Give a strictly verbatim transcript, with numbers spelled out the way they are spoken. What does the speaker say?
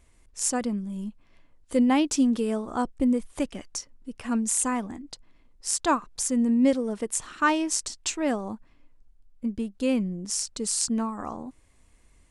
Suddenly, the nightingale up in the thicket becomes silent, stops in the middle of its highest trill, and begins to snarl.